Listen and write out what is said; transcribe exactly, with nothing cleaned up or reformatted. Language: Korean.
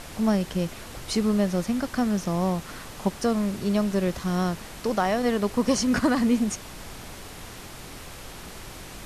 자꾸만 이렇게 곱씹으면서 생각하면서 걱정 인형들을 다 또 나연이를 놓고 계신 건 아닌지.